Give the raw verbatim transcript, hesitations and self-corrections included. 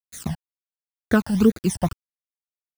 Как вдруг из-под